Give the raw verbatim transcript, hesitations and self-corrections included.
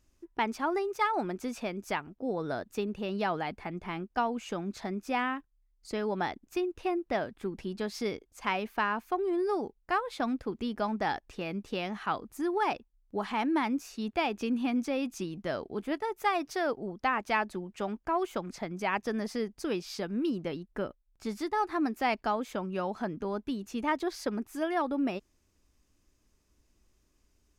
板桥林家我们之前讲过了，今天要来谈谈高雄陈家，所以我们今天的主题就是财阀风云录高雄土地公的甜甜好滋味。我还蛮期待今天这一集的，我觉得在这五大家族中，高雄陈家真的是最神秘的一个，只知道他们在高雄有很多地，其他就什么资料都没。